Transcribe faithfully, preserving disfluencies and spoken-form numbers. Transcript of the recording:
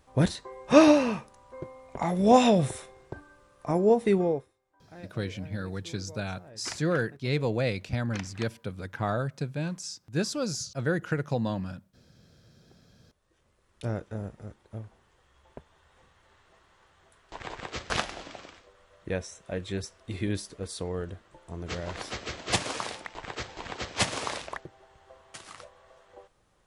What? A wolf! A wolfy wolf. Equation here, which is that Stuart gave away Cameron's gift of the car to Vince. This was a very critical moment. Uh, uh, uh, oh. Yes, I just used a sword on the grass.